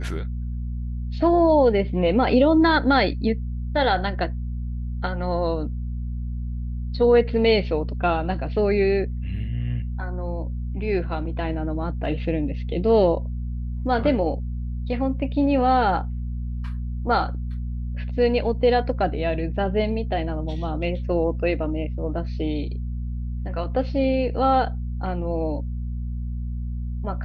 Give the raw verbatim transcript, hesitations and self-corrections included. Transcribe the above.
です。そうですね。まあ、いろんな、まあ、言ったら、なんか、あの、超越瞑想とか、なんかそういう、うーん。あの、流派みたいなのもあったりするんですけど、まあはい。でも、基本的には、まあ、普通にお寺とかでやる座禅みたいなのも、まあ、瞑想といえば瞑想だし、なんか私は、あの、まあ